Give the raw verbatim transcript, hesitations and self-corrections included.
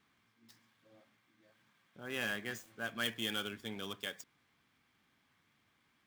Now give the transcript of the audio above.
Oh yeah, I guess that might be another thing to look at.